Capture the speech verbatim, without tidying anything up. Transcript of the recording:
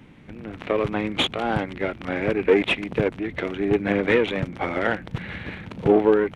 And a fellow named Stein got mad at H E W because he didn't have his empire over at